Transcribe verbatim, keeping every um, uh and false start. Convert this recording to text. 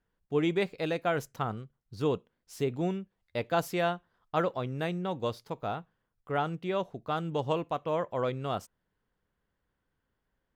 পৰিৱেশ এলেকাৰ স্থান য'ত চেগুন, একাচিয়া আৰু অন্যান্য গছ থকা ক্ৰান্তীয় শুকান বহল পাতৰ অৰণ্য আছে।